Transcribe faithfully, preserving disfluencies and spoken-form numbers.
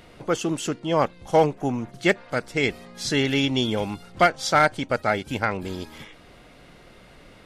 ประชุมสุดยอดของกลุ่มเจ็ดประเทศเสรีนิยมประชาธิปไตยที่ห่างมี